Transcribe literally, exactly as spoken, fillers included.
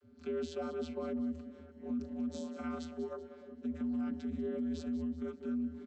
they're satisfied with what's asked for, they come back to here, they say we're good, then